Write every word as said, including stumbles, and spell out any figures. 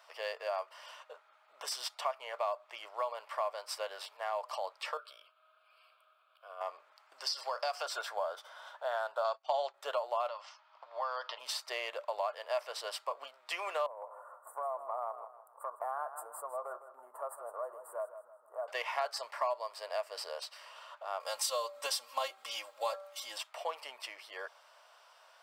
Okay, um, this is talking about the Roman province that is now called Turkey. Um, this is where Ephesus was, and uh, Paul did a lot of work, and he stayed a lot in Ephesus, but we do know from, um, from Acts and some other New Testament writings that yeah, they had some problems in Ephesus, um, and so this might be what he is pointing to here.